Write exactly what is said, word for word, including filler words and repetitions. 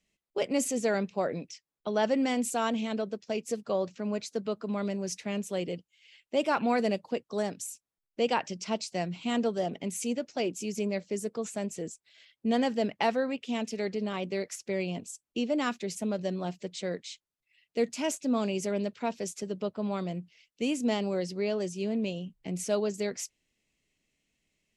Witnesses are important. Eleven men saw and handled the plates of gold from which the Book of Mormon was translated. They got more than a quick glimpse. They got to touch them, handle them, and see the plates using their physical senses. None of them ever recanted or denied their experience, even after some of them left the church. Their testimonies are in the preface to the Book of Mormon. These men were as real as you and me, and so was their experience.